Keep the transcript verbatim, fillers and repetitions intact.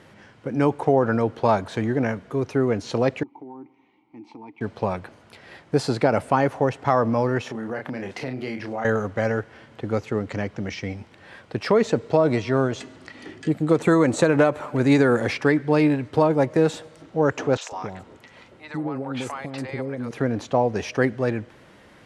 but no cord or no plug. So you're going to go through and select your cord and select your plug. This has got a five horsepower motor, so we recommend a ten gauge wire or better to go through and connect the machine. The choice of plug is yours. You can go through and set it up with either a straight bladed plug like this or a twist lock. Either one works fine today. I'm going to go through and install the straight bladed